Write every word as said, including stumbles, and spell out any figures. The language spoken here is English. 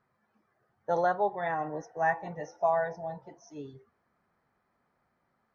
The level ground was blackened as far as one could see.